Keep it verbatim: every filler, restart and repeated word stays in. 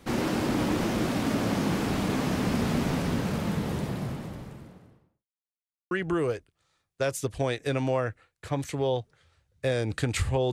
Rebrew it. That's the point, in a more comfortable and controlled